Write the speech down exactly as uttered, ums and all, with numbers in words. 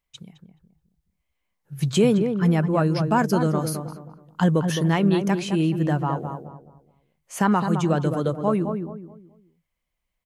W dzień Ania była już bardzo dorosła, albo przynajmniej tak się jej wydawało. Sama chodziła do wodopoju,